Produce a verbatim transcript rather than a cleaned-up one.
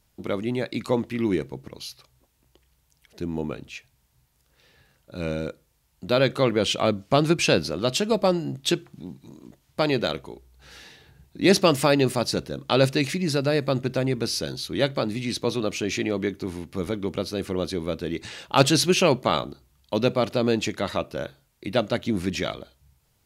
uprawnienia i kompiluje po prostu w tym momencie. Darek Kolbiarz, ale pan wyprzedza. Dlaczego pan, czy, panie Darku, jest pan fajnym facetem, ale w tej chwili zadaje pan pytanie bez sensu. Jak pan widzi sposób na przeniesienie obiektów efektu pracy na informacje obywateli? A czy słyszał pan o Departamencie K H T i tam takim wydziale?